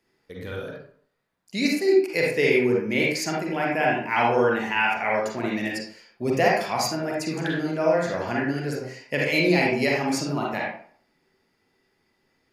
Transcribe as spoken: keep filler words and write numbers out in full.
good. Do you think if they would make something like that an hour and a half, hour, twenty minutes, would that cost them like two hundred million dollars or one hundred million dollars? Have any idea how much something like that